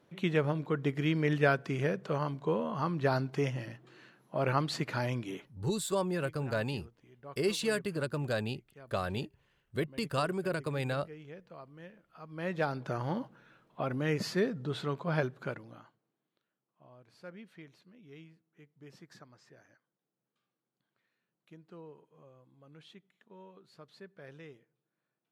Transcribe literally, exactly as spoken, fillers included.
कि जब हमको डिग्री मिल जाती है तो हमको हम जानते हैं और हम सिखाएंगे. భూస్వామ్య రకం గాని ఏషియాటిక్ రకం గాని కానీ వెట్టి కార్మిక రకమైన तो अब मैं अब मैं जानता हूं और मैं इससे दूसरों को हेल्प करूंगा. और सभी फील्ड्स में यही एक बेसिक समस्या है. किंतु मनुष्य को सबसे पहले